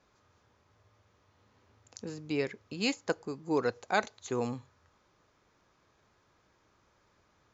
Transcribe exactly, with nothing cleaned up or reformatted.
сбер есть такой город артем